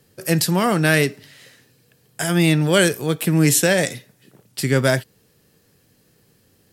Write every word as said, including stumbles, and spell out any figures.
And tomorrow night, I mean, what what can we say to go back?